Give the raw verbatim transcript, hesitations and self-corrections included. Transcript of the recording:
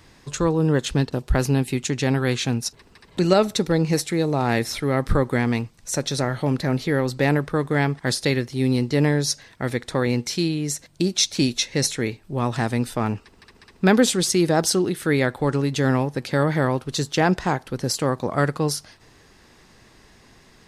cultural enrichment of present and future generations. We love to bring history alive through our programming, such as our Hometown Heroes banner program, our State of the Union dinners, our Victorian teas. Each teach history while having fun. Members receive absolutely free our quarterly journal, the Carrow Herald, which is jam-packed with historical articles,